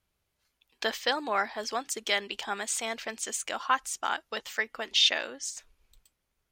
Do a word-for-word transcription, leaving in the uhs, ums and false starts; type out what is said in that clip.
The Fillmore has once again become a San Francisco hotspot with frequent shows.